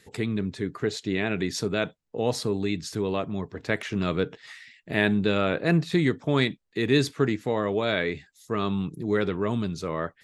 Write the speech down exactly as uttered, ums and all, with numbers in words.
kingdom to Christianity. So that also leads to a lot more protection of it. And uh, and to your point, it is pretty far away from where the Romans are.